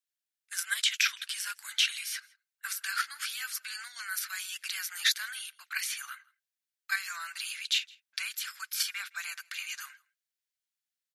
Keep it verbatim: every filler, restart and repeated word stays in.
Значит, шутки закончились. Вздохнув, я взглянула на свои грязные штаны и попросила: «Павел Андреевич, дайте хоть себя в порядок приведу».